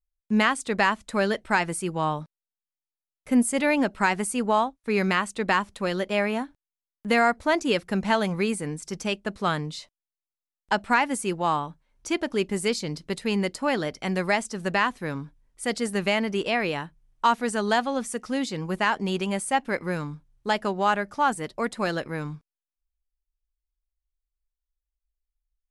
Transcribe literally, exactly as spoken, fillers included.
Master bath toilet privacy wall. Considering a privacy wall for your master bath toilet area? There are plenty of compelling reasons to take the plunge. A privacy wall, typically positioned between the toilet and the rest of the bathroom, such as the vanity area, offers a level of seclusion without needing a separate room, like a water closet or toilet room.